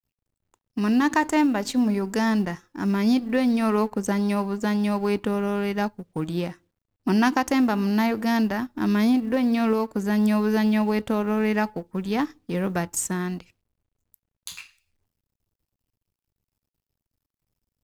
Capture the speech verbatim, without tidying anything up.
Munnakatemba ki mu Uganda amanyiddwa ennyo olw'okuzannya obuzannyo obwetooloolera ku kulya? Munnakatemba Munnayuganda amanyiddwa ennyo olw'okuzannya obuzannyo obwetooloolera ku kulya ye Robert Sandi.